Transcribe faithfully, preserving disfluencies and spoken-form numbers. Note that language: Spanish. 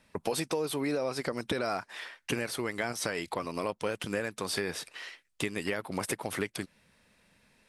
propósito de su vida básicamente era tener su venganza y cuando no lo puede tener, entonces tiene, llega como este conflicto